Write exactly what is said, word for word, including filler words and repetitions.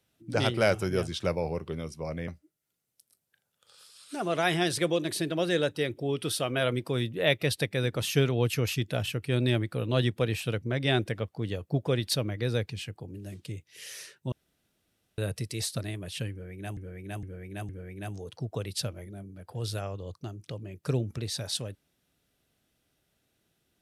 De hát igen, lehet, hogy az is le van horgonyozva a ném. Nem, a Reinheitsgebotnak szerintem azért lett ilyen kultusza, mert amikor elkezdtek ezek a sör olcsósítások jönni, amikor a nagyipari sörök megjelentek, akkor ugye a kukorica, meg ezek, és akkor mindenki eredeti tiszta német sörben még nem, még nem, még nem, még nem volt kukorica, meg nem, meg hozzáadott, nem tudom én, krumpliszesz, vagy